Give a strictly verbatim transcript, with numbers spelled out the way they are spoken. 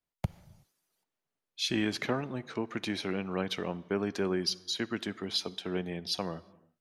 She is currently co-producer and writer on Billy Dilly's Super Duper Subterranean Summer.